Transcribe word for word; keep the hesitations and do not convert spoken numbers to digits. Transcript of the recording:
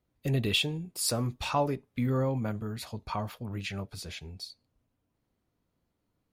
In addition, some Politburo members hold powerful regional positions.